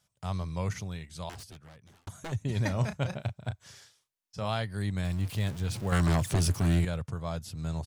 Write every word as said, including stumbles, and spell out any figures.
I'm emotionally exhausted right now, you know? So I agree, man. You can't just wear them out physically. You got to provide some mental